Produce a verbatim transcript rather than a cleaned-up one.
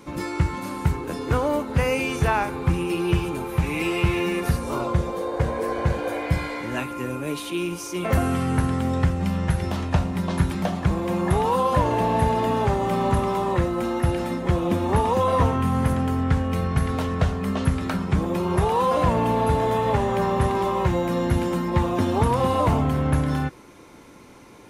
But no place like me, no feels oh, like the way she sings.